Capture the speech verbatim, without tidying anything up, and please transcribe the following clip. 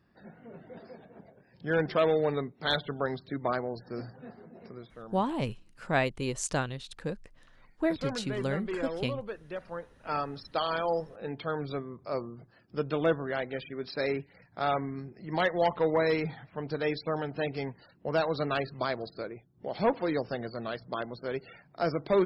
You're in trouble when the pastor brings two Bibles to, to the sermon. Why? Cried the astonished cook. Where did you learn cooking? It's going to be a little bit different um, style in terms of, of the delivery, I guess you would say. Um, you might walk away from today's sermon thinking, well, that was a nice Bible study. Well, hopefully you'll think it's a nice Bible study, as opposed